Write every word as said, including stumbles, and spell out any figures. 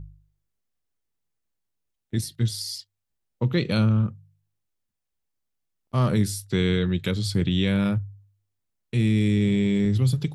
Es, es, ok, ah, ah, este, mi caso sería, eh, es bastante